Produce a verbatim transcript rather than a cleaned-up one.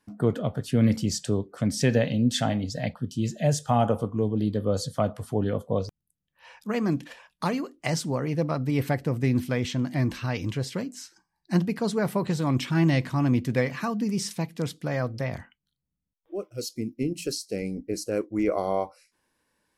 good opportunities to consider in Chinese equities as part of a globally diversified portfolio, of course. Raymond, are you as worried about the effect of the inflation and high interest rates? And because we are focusing on China economy today, how do these factors play out there? What has been interesting is that we are